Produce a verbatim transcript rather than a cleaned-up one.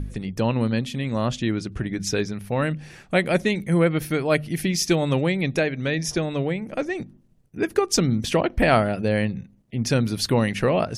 Anthony Don we're mentioning, last year was a pretty good season for him. Like, I think whoever, like, if he's still on the wing and David Mead's still on the wing, I think they've got some strike power out there in, in terms of scoring tries.